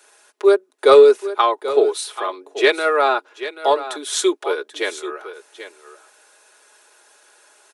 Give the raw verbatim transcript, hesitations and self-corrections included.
Upward goeth our course from genera onto supergenera.